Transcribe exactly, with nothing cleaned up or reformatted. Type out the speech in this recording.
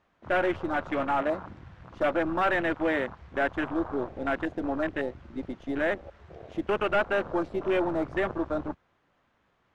tare și naționale și avem mare nevoie de acest lucru în aceste momente dificile și totodată constituie un exemplu pentru